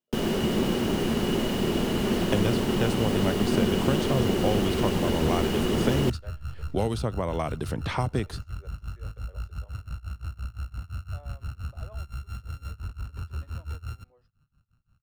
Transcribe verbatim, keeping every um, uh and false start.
And that's that's one thing, like you said, the Crenshaws will always talk about a lot of different things. We'll always talk about a lot of different topics.